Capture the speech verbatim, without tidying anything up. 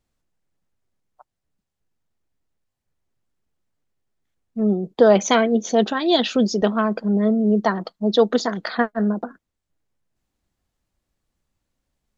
嗯，对，像一些专业书籍的话，可能你打开就不想看了吧。